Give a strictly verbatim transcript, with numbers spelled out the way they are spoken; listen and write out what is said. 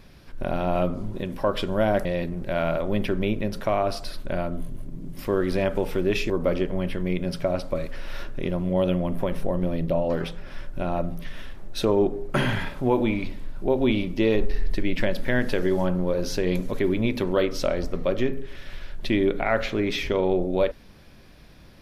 um, in Parks and Rec, and uh, winter maintenance costs. Um, for example, for this year, we're budgeting winter maintenance costs by, you know, more than one point four million dollars. Um, so what we what we did, to be transparent to everyone, was saying, okay, we need to right size the budget to actually show what